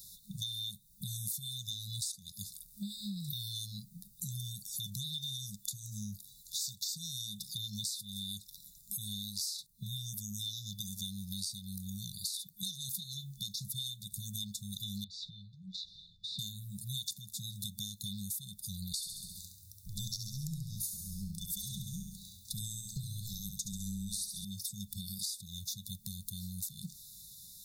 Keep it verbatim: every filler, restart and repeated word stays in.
that you find in listening. Mm-hmm. Um, your ability to succeed in this way is more of a reality than it is anywhere else. We love you, but you've had to come into honest standards, so we expect you to get back on your feet, guys. But you don't have to fail. You have to use the three paths to let you get back on your feet.